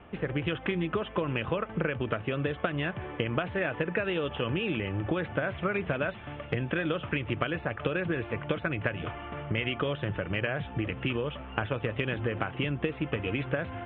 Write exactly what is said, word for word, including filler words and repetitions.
Servicios clínicos con mejor reputación de España en base a cerca de ocho mil encuestas realizadas entre los principales actores del sector sanitario: médicos, enfermeras, directivos, asociaciones de pacientes y periodistas,